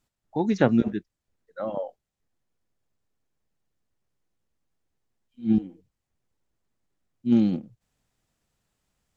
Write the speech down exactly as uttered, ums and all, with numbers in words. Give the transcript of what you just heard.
고기 잡는 데, 어, 음, 음.